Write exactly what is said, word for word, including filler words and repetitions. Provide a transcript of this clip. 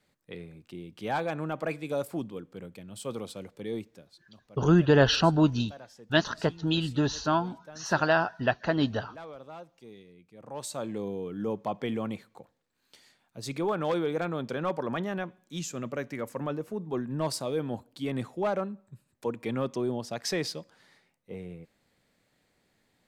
eh, que, que hagan una práctica de fútbol, pero que a nosotros, a los periodistas... Rue de la Chambaudie, vingt-quatre mille deux cents, Sarlat-la-Canéda. La verdad que, que roza lo, lo papelonesco. Así que bueno, hoy Belgrano entrenó por la mañana, hizo una práctica formal de fútbol, no sabemos quiénes jugaron, porque no tuvimos acceso. Eh,